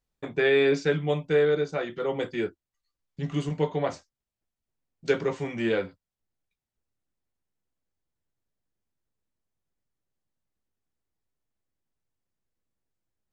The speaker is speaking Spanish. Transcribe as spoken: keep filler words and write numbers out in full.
Es el Monte Everest ahí, pero metido, incluso un poco más de profundidad.